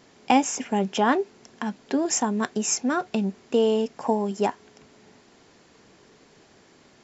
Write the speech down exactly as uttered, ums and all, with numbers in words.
S Rajendran, Abdul Samad Ismail and Tay Koh Yat